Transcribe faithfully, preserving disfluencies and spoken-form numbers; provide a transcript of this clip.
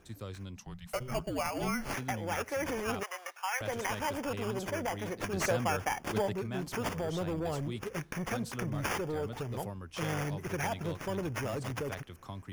two thousand twenty-four. A couple hours? Rikers is even in the car? I mean, I hesitate to even say that because it seems so far-fetched. With the commencement of number one, this week, Councillor Mark McDermott, the former chair of the Donegal Effective Concrete